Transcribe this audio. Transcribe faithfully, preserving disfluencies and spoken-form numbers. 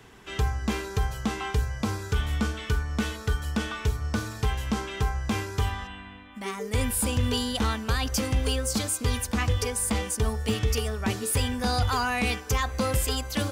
Balancing me on my two wheels just needs practice and it's no big deal, right? We single or double see through